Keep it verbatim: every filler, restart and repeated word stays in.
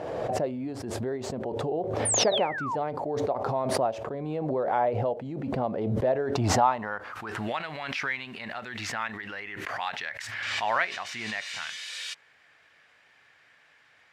That's how you use this very simple tool. Check out design course dot com slash premium, where I help you become a better designer with one-on-one training and other design-related projects. All right, I'll see you next time.